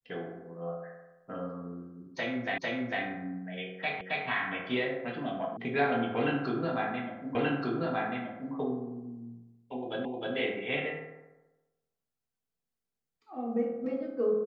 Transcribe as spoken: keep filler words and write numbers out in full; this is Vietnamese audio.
kiểu ờ, ờ, tranh giành tranh giành này khách khách hàng này kia ấy. Nói chung là bọn thực ra là mình có lưng cứng rồi mà, nên là cũng có lưng cứng rồi mà nên là cũng không không có vấn không có vấn đề gì hết đấy. Ờ, bên bên như kiểu